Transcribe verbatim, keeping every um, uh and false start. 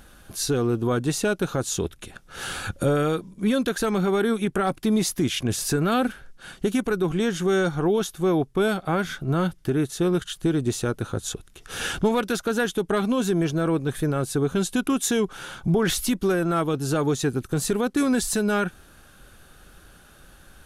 цэлых два дзесятых адсоткі. Ён таксама гаварыў і пра аптымістычны сцэнар, які прадугледжвае рост ВВП аж на три цэлых чатыры дзесятых адсоткі. Ну, варта сказаць, што прагнозы міжнародных фінансавых інстытуцыяў больш сціплыя нават за вось этот кансерватыўны сцэнар.